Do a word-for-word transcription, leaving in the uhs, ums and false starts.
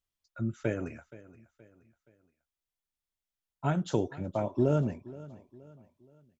and failure. I'm talking about learning.